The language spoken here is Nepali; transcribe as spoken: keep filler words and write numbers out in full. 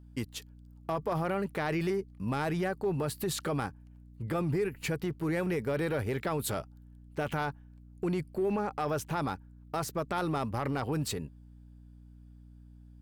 इच अपहरणकारीले मारियाको मस्तिष्कमा गम्भीर क्षति पुर्याउने गरेर हिर्काउँछ तथा उनी कोमा अवस्थामा अस्पतालमा भर्ना हुन्छिन्।